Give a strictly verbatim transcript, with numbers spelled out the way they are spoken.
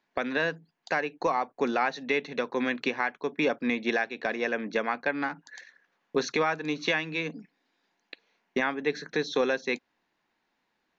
पंद्रह तारीख को आपको लास्ट डेट है डॉक्यूमेंट की हार्ड कॉपी अपने जिला के कार्यालय में जमा करना। उसके बाद नीचे आएंगे, यहाँ पे देख सकते हैं सोलह से